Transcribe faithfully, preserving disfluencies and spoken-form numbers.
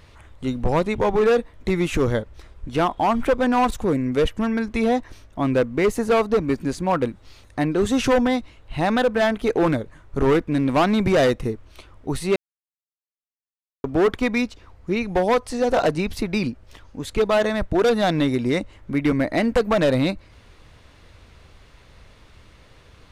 ये एक बहुत ही पॉपुलर टीवी शो है जहां एंटरप्रेन्योर्स को इन्वेस्टमेंट मिलती है on the basis of the business model. And उसी शो में हैमर ब्रांड के ओनर रोहित नंदवानी भी आए थे। उसी बोर्ड के बीच हुई बहुत से ज़्यादा अजीब सी डील, उसके बारे में पूरा जानने के लिए वीडियो में एंड तक बने रहें।